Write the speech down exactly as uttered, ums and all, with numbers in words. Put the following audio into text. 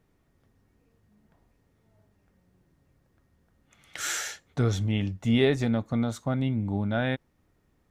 dos mil diez, yo no conozco a ninguna de